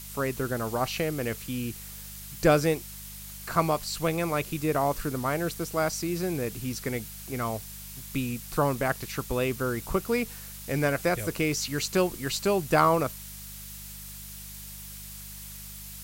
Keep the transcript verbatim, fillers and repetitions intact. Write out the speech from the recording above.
afraid they're going to rush him. And if he doesn't come up swinging like he did all through the minors this last season, that he's going to, you know, be thrown back to triple A very quickly. And then if that's yep. the case, you're still you're still down a